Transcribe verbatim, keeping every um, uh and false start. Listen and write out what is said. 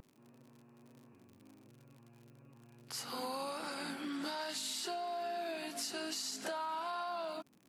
Tore my shirt to stop.